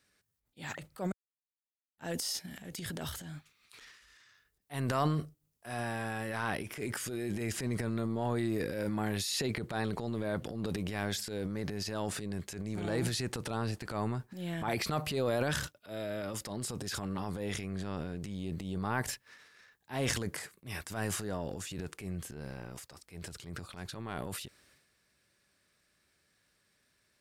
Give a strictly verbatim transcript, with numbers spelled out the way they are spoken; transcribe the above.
ja, ik kwam uit, uit die gedachten. En dan, uh, ja, ik, ik, dit vind ik een, een mooi, uh, maar zeker pijnlijk onderwerp, omdat ik juist uh, midden zelf in het uh, nieuwe oh. leven zit dat eraan zit te komen. Ja. Maar ik snap je heel erg, uh, of althans, dat is gewoon een afweging zo, die, die je maakt. Eigenlijk ja, twijfel je al of je dat kind, uh, of dat kind, dat klinkt ook gelijk zo, maar of je